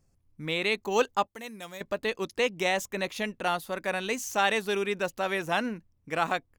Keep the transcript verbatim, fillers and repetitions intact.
ਮੇਰੇ ਕੋਲ ਆਪਣੇ ਨਵੇਂ ਪਤੇ ਉੱਤੇ ਗੈਸ ਕੁਨੈਕਸ਼ਨ ਟ੍ਰਾਂਸਫਰ ਕਰਨ ਲਈ ਸਾਰੇ ਜ਼ਰੂਰੀ ਦਸਤਾਵੇਜ਼ ਹਨ। ਗ੍ਰਾਹਕ